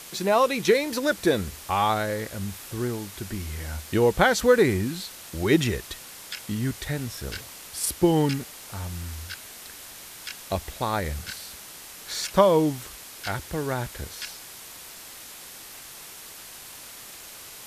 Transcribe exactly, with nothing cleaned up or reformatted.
Personality James Lipton. I am thrilled to be here. Your password is widget. Utensil. Spoon. Um. Appliance. Stove. Apparatus.